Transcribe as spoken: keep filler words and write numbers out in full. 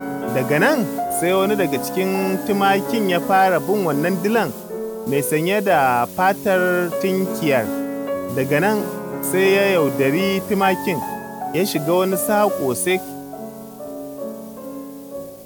Daga nan sai wani daga cikin tumakin ya fara bin wannan dilan mai sanye da fatar tunkiyar. Daga nan sai ya yaudari tumakin, ya shiga wani saƙo sai